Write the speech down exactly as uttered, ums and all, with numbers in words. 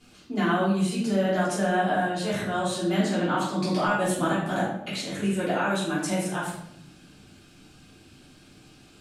Nou, je ziet uh, dat uh, uh, we zeggen wel eens, mensen hebben een afstand tot de arbeidsmarkt, maar uh, ik zeg liever de arbeidsmarkt heeft af.